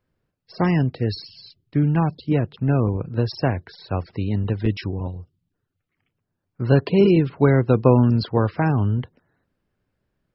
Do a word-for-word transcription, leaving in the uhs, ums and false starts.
Scientists do not yet know the sex of the individual. The cave where the bones were found